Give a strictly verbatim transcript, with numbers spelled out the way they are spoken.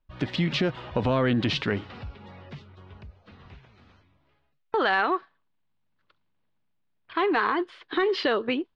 the future of our industry. Hello. Hi, Mads. Hi, Shelby.